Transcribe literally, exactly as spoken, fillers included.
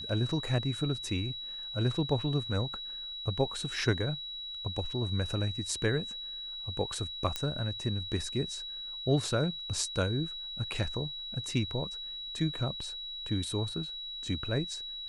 a little caddy full of tea, a little bottle of milk, a box of sugar, a bottle of methylated spirit, a box of butter and a tin of biscuits, also a stove, a kettle, a teapot, two cups, two saucers, two plates,